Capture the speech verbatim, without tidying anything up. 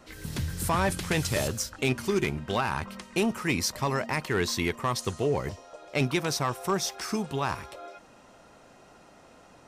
Five printheads, including black, increase color accuracy across the board and give us our first true black.